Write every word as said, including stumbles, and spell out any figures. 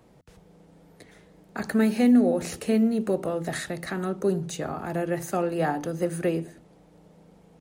Ac mae hyn oll cyn i bobl ddechrau canolbwyntio ar yr etholiad o ddifrif.